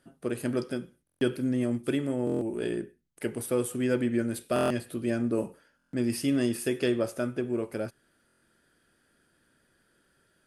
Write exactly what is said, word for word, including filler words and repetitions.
Por ejemplo, te- yo tenía un primo eh, que pues toda su vida vivió en España estudiando medicina y sé que hay bastante burocracia.